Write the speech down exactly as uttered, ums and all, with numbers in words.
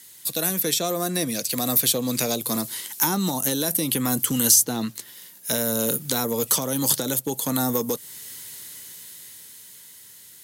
خاطر همین فشار به من نمیاد که منم فشار منتقل کنم. اما علت این که من تونستم در واقع کارهای مختلف بکنم و با